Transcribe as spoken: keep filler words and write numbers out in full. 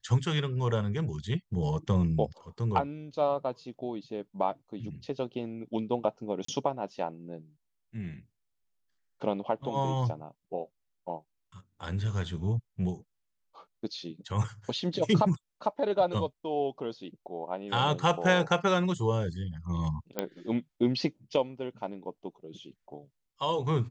정적인 거라는 게 뭐지? 뭐 어떤 뭐 어떤 걸? 앉아가지고 이제 막 그 음, 육체적인 운동 같은 거를 수반하지 않는 음. 그런 활동들 어, 있잖아. 뭐, 어, 앉아가지고 뭐 그치. 정, 뭐 심지어 카, 카페를 가는 어. 것도 그럴 수 있고 아, 아니면은 카페 뭐 카페 가는 거 좋아하지. 어. 음, 음식점들 가는 것도 그럴 수 있고. 아, 그